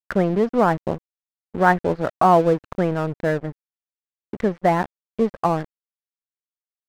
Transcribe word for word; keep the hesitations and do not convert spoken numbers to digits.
cleaned his rifle. Rifles are always clean on service, because that is art.